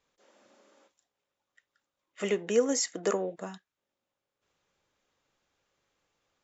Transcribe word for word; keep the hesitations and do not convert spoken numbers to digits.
влюбилась в друга